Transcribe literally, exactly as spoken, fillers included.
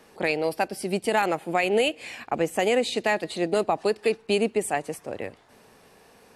Украины о статусе ветеранов войны оппозиционеры считают очередной попыткой переписать историю.